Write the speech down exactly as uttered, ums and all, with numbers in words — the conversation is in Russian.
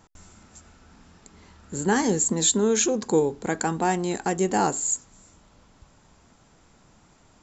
знаю смешную шутку про компанию адидас